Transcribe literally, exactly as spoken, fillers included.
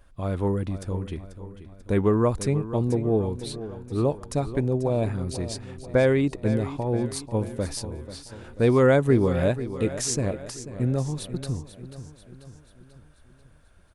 I have already told you. They were rotting on the wharves, locked up in the warehouses, buried in the holds of vessels. They were everywhere except in the hospital.